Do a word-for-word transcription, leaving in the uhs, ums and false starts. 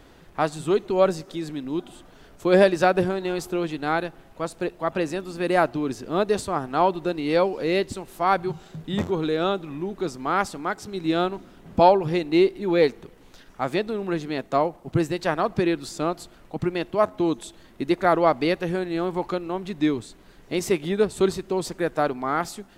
Às dezoito horas e quinze minutos, foi realizada a reunião extraordinária com, as, com a presença dos vereadores Anderson, Arnaldo, Daniel, Edson, Fábio, Igor, Leandro, Lucas, Márcio, Maximiliano, Paulo, Renê e Wellington. Havendo um número regimental, o presidente Arnaldo Pereira dos Santos cumprimentou a todos e declarou aberta a reunião invocando o nome de Deus. Em seguida, solicitou ao secretário Márcio